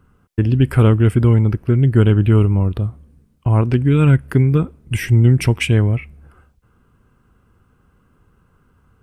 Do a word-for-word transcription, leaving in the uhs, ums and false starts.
Belli bir koreografide oynadıklarını görebiliyorum orada. Arda Güler hakkında düşündüğüm çok şey var.